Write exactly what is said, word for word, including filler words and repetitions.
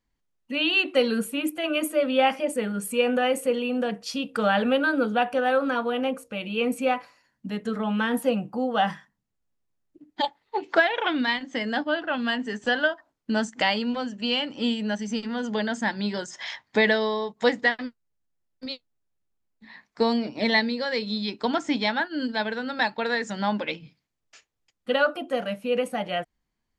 Sí, te luciste en ese viaje seduciendo a ese lindo chico. Al menos nos va a quedar una buena experiencia de tu romance en Cuba. ¿Cuál romance? No fue romance, solo nos caímos bien y nos hicimos buenos amigos. Pero pues también con el amigo de Guille, ¿cómo se llaman? La verdad no me acuerdo de su nombre. Creo que te refieres a Yas.